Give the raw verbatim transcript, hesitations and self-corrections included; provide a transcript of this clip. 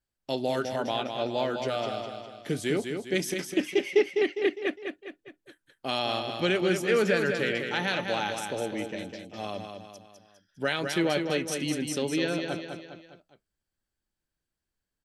a large harmonica, a large uh, kazoo, basically. uh, but it was it was entertaining. I had a blast the whole weekend. Um, round two, I played Steve and Sylvia.